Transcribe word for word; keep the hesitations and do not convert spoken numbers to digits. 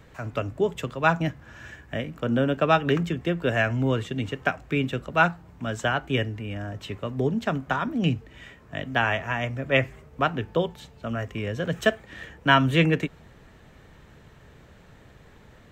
hàng toàn quốc cho các bác nhé. Đấy, còn nếu các bác đến trực tiếp cửa hàng mua thì chúng mình sẽ tặng pin cho các bác, mà giá tiền thì chỉ có bốn trăm tám mươi nghìn. Đấy, đài a em ép em bắt được tốt, dòng này thì rất là chất, làm riêng cái thị